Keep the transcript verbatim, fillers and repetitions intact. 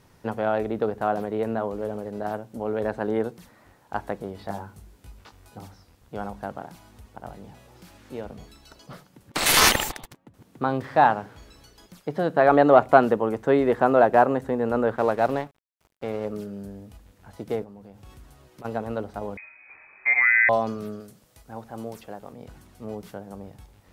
Nos pegaba el grito que estaba la merienda, volver a merendar, volver a salir, hasta que ya nos iban a buscar para, para bañarnos y dormir. Manjar. Esto se está cambiando bastante porque estoy dejando la carne, estoy intentando dejar la carne. Eh, así que como que van cambiando los sabores. Um, me gusta mucho la comida, mucho la comida.